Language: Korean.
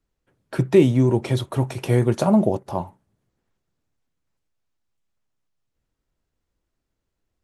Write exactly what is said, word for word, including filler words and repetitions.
그때 이후로 계속 그렇게 계획을 짜는 것 같아.